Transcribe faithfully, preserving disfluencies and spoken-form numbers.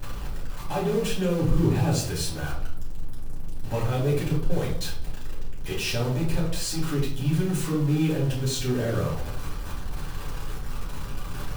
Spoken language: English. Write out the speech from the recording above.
I don't know who has this map, but I make it a point. It shall be kept secret even from me and Mister Arrow.